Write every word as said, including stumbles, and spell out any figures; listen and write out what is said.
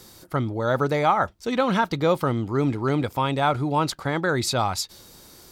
from wherever they are. So you don't have to go from room to room to find out who wants cranberry sauce.